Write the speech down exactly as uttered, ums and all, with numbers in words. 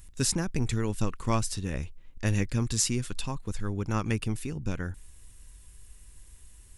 The snapping turtle felt cross today, and had come to see if a talk with her would not make him feel better.